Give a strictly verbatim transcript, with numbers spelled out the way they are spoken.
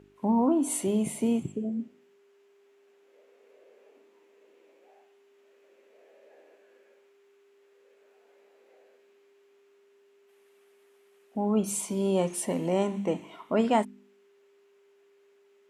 Uy, sí, sí, sí. Uy, sí, excelente. Oiga,